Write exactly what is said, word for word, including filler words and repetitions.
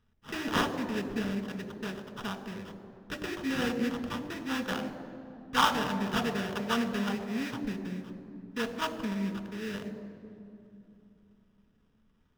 Soon after the appearance of its first chapters, the first realization offered yoga. Dada and his editor are one of the most used persons who have helped him in his career.